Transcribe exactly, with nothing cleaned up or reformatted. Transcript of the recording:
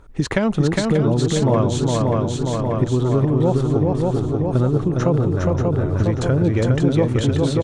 His countenance came with a smile, smile, smile. It was a little wrathful and a little troubled as he turned again to his officers.